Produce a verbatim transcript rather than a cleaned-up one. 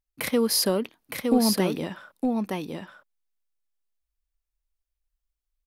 créosol, créosol ou en tailleur, ou en tailleur.